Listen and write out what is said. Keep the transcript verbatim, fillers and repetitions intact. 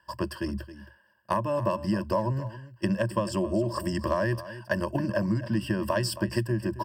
betrieb. Aber Barbier Dorn, in etwa so hoch wie breit, eine unermüdliche, weiß bekittelte